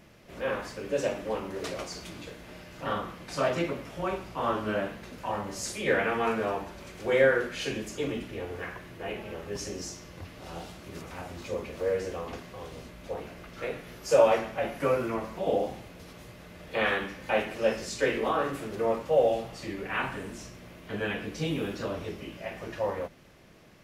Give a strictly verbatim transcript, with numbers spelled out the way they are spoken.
mass, but it does have one really awesome feature. Um, so I take a point on the on the sphere, and I want to know where should its image be on the map, right? You know, this is uh, you know, Athens, Georgia. Where is it on the, on the plane? Okay. So I, I go to the North Pole, and I collect a straight line from the North Pole to Athens, and then I continue until I hit the equatorial